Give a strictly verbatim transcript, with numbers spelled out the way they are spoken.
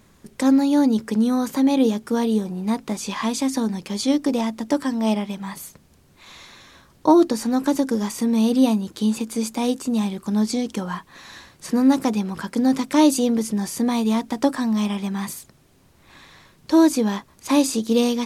一貫のように国を治める役割を担った支配者層の居住区であったと考えられます。王とその家族が住むエリアに近接した位置にあるこの住居は、その中でも格の高い人物の住まいであったと考えられます。当時は祭祀儀礼が